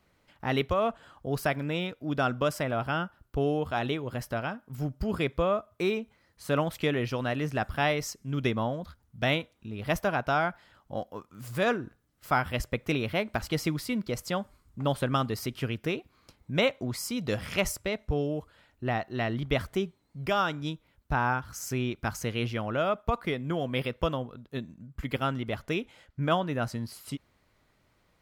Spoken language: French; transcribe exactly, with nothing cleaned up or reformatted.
Allez pas au Saguenay ou dans le Bas-Saint-Laurent pour aller au restaurant. Vous ne pourrez pas et, selon ce que le journaliste de la presse nous démontre, ben, les restaurateurs on, veulent faire respecter les règles parce que c'est aussi une question non seulement de sécurité, mais aussi de respect pour la, la liberté gagnée par ces, par ces régions-là. Pas que nous, on ne mérite pas non, une plus grande liberté, mais on est dans une situation